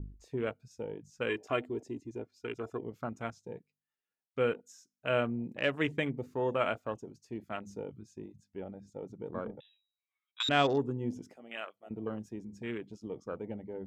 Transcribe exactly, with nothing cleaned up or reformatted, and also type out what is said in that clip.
two episodes. So Taika Waititi's episodes I thought were fantastic. But um, everything before that, I felt it was too fan servicey, to be honest. I was a bit like... Now all the news that's coming out of Mandalorian Season two, it just looks like they're going to go